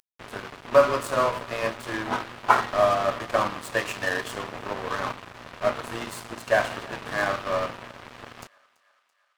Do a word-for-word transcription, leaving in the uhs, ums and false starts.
to level itself and to uh, become stationary so it will roll around. Because uh, these, these casters didn't have uh,